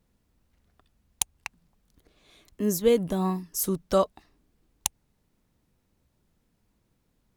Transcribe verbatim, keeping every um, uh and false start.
Nzue dan su to.